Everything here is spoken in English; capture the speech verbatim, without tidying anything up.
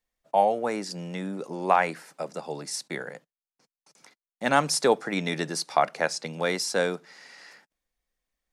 always new life of the Holy Spirit. And I'm still pretty new to this podcasting way, so